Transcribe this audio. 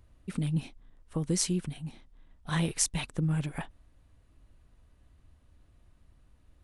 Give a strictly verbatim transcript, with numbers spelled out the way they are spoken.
Evening, for this evening, I expect the murderer.